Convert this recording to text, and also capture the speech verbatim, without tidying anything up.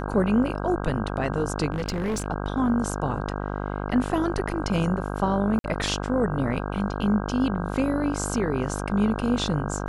accordingly opened by those dignitaries upon the spot, and found to contain the following extraordinary and indeed very serious communications.